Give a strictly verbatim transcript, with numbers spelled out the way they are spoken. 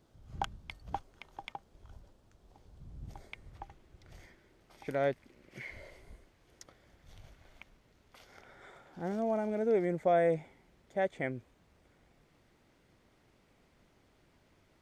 Should I? I don't know what I'm gonna do even if I catch him.